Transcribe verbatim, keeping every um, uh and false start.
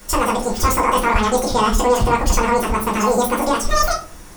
Trzeba zabytki, często do restaurowania bliskich wiele, szczególnie, że w tym roku przeszła na granicach dwa tysiące jest na to zbierać.